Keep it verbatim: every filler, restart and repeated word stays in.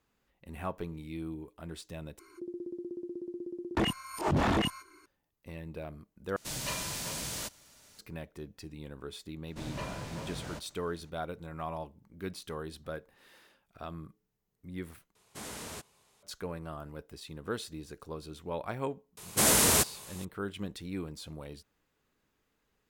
in helping you understand the t- and um, they're connected to the university. Maybe uh, you've just heard stories about it, and they're not all good stories, but um, you've what's going on with this university as it closes. Well, I hope that's an encouragement to you in some ways.